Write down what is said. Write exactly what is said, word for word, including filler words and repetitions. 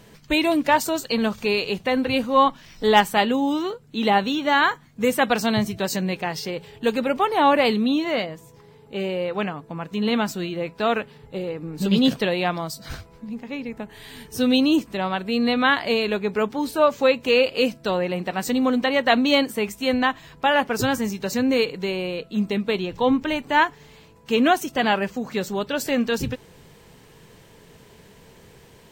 pero en casos en los que está en riesgo la salud y la vida de esa persona en situación de calle. Lo que propone ahora el Mides, eh, bueno, con Martín Lema, su director, eh, su ministro, ministro digamos, me encajé director, su ministro, Martín Lema, eh, lo que propuso fue que esto de la internación involuntaria también se extienda para las personas en situación de, de intemperie completa, que no asistan a refugios u otros centros y